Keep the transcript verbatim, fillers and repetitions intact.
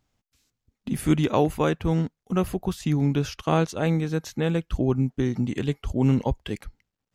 Die für die Aufweitung oder Fokussierung des Strahls eingesetzten Elektroden bilden die Elektronenoptik.